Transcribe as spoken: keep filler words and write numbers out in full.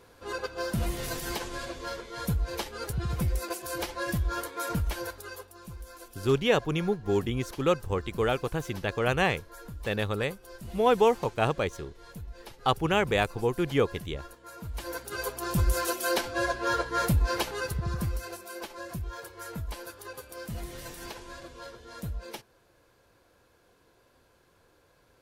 যদি আপুনি মোক বৰ্ডিং স্কুলত ভৰ্তি কৰাৰ কথা চিন্তা কৰা নাই, তেনেহ'লে মই বৰ সকাহ পাইছোঁ। আপোনাৰ বেয়া খবৰটো দিয়ক এতিয়া।